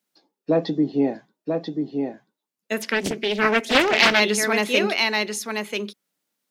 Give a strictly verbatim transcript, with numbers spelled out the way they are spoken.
Glad to be here. Glad to be here. It's great to be here with you, and I just want to thank you. And I just want to thank you.